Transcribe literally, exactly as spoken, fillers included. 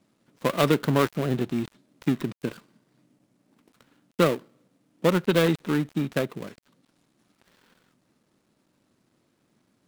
for other commercial entities to consider. So, what are today's three key takeaways?